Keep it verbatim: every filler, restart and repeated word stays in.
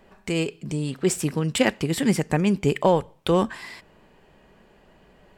Di questi concerti, che sono esattamente otto,